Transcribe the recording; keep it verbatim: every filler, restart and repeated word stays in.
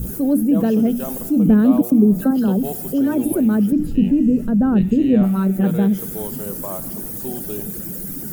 ਅਫਸੋਸ ਦੀ ਗੱਲ ਹੈ ਕਿ ਬੈਂਕ ਲੋਕਾਂ ਨਾਲ ਉਹਨਾਂ ਦੀ ਸਮਾਜਿਕ ਸਥਿਤੀ ਦੇ ਆਧਾਰ ਤੇ ਵਿਵਹਾਰ ਕਰਦਾ ਹੈ।